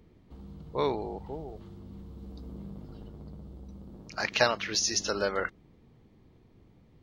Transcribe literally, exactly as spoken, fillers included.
Whoa. I cannot resist a lever.